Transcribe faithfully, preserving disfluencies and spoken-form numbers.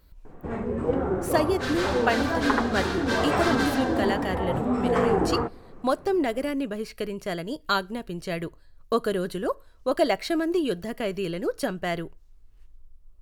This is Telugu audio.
సయ్యద్ను, పండితులను మరియు ఇతర ముస్లిం కళాకారులను మినహాయించి మొత్తం నగరాన్ని బహిష్కరించాలని ఆజ్ఞాపించాడు, ఒక రోజులో ఒక లక్ష మంది యుద్ధ ఖైదీలను చంపారు.